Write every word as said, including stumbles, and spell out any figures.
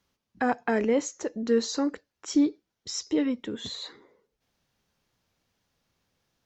À à l'est de Sancti Spíritus.